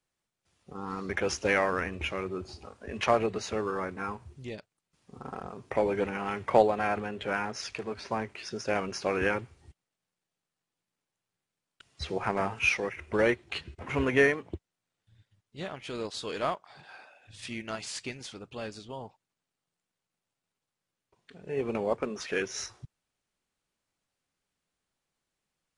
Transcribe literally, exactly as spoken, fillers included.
uh, because they are in charge of the in charge of the server right now. Yeah. Uh, probably gonna call an admin to ask. It looks like, since they haven't started yet. So we'll have a short break from the game. Yeah, I'm sure they'll sort it out. A few nice skins for the players as well. Even a weapons case.